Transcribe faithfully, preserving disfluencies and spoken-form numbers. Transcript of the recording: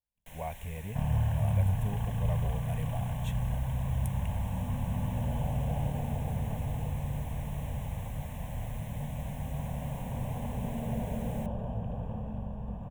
wa kerĩ, wa gatatũ ũkoragwo arĩ March.